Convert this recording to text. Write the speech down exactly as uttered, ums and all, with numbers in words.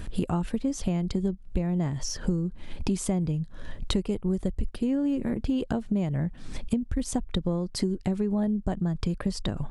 He offered his hand to the Baroness, who, descending, took it with a peculiarity of manner imperceptible to every one but Monte Cristo.